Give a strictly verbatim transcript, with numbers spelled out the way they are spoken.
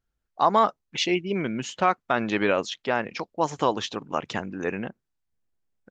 Ama bir şey diyeyim mi? Müstahak bence birazcık. Yani çok vasata alıştırdılar kendilerini.